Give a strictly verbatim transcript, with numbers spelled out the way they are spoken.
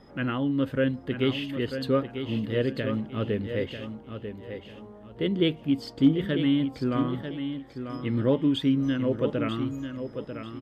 An allen Freunden Gäste fürs Zu- und Hergehen an dem Fest. Dann liegt das gleiche Mädchen im Rodhaus innen oben dran.